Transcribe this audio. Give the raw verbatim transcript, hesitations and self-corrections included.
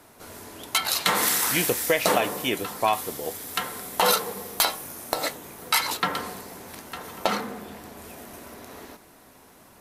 Use a fresh light tea if it's possible.